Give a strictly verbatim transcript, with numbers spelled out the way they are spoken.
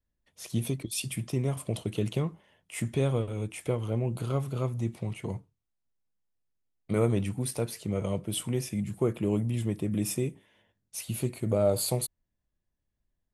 Ce qui fait que si tu t'énerves contre quelqu'un, tu perds, euh, tu perds vraiment grave, grave des points, tu vois. Mais ouais, mais du coup, Stab, ce qui m'avait un peu saoulé, c'est que du coup, avec le rugby, je m'étais blessé. Ce qui fait que bah, sans